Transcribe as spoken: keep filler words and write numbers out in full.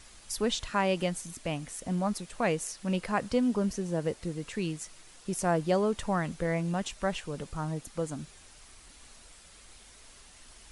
swished high against its banks, and once or twice, when he caught dim glimpses of it through the trees, he saw a yellow torrent bearing much brushwood upon its bosom.